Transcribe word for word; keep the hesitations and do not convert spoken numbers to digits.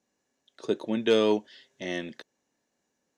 click Window and